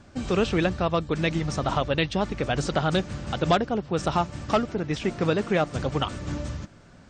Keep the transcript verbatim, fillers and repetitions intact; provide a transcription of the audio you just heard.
තොර ශ්‍රී ලංකාවක් ගොඩනැගීම සඳහා වන ජාතික වැඩසටහන අද මඩකලපුව සහ කළුතර දිස්ත්‍රික්කවල ක්‍රියාත්මක වුණා.